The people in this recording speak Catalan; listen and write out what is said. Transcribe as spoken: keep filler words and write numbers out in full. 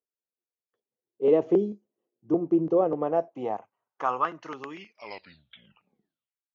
Era fill d'un pintor anomenat Pierre, que el va introduir a la pintura.